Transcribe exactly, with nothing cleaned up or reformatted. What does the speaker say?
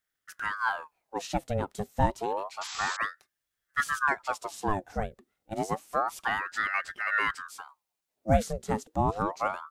We're shifting up to thirteen inches per week. This is not just a slow creep, it is a full-scale geological emergency. Recent test borehole drilling